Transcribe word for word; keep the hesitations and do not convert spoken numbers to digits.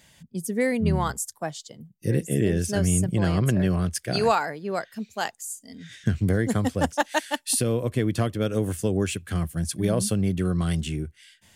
It's a very nuanced question. It, it is. No I mean, you know, answer. I'm a nuanced guy. You are. You are complex. And very complex. So, okay, we talked about Overflow Worship Conference. We mm-hmm. also need to remind you